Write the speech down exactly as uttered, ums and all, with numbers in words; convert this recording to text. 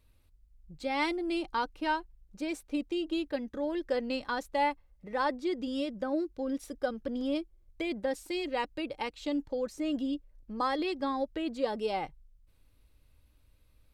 जैन ने आखेआ जे स्थिति गी कंट्रोल करने आस्तै राज्य दियें द'ऊं पुलस कंपनियें ते दस्सें रैपिड एक्शन फोर्सें गी मालेगाँव भेजेआ गेआ ऐ।